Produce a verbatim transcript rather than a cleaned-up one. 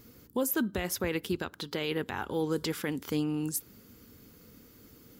What's the best way to keep up to date about all the different things?